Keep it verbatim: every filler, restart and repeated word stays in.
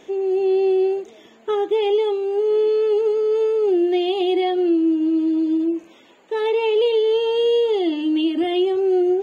അകലും നേരം കരളിൽ നിറയും